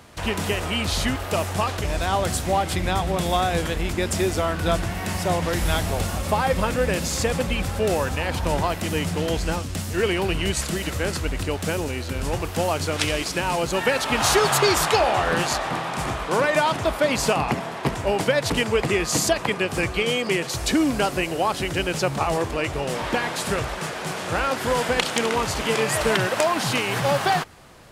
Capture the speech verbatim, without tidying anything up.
Can, can he shoot the puck? And Alex watching that one live, and he gets his arms up celebrating that goal. five hundred seventy-four National Hockey League goals now. He really only used three defensemen to kill penalties, and Roman Polak's on the ice now as Ovechkin shoots, he scores! Right off the faceoff. Ovechkin with his second of the game. It's two nothing Washington. It's a power play goal. Backstrom, round for Ovechkin, who wants to get his third. Oshie, Ovechkin.